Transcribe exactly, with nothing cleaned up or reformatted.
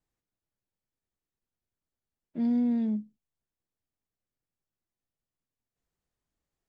Ừm.